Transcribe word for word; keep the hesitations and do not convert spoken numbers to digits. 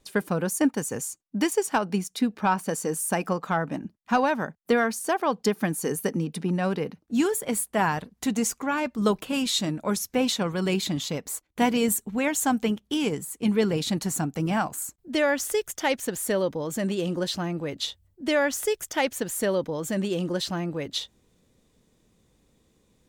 for photosynthesis. This is how these two processes cycle carbon. However, there are several differences that need to be noted. Use estar to describe location or spatial relationships, that is, where something is in relation to something else. There are six types of syllables in the English language. There are six types of syllables in the English language.